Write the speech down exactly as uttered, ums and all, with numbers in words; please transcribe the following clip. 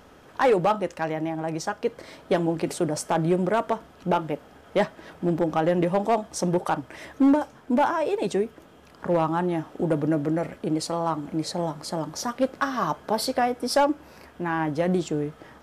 Ayo bangkit kalian yang lagi sakit, yang mungkin sudah stadium berapa, bangkit ya. Mumpung kalian di Hong Kong, sembuhkan. Mbak, Mbak A ini cuy, ruangannya udah bener-bener ini selang, ini selang, selang. Sakit apa sih Kak Ihtisam? Nah jadi cuy,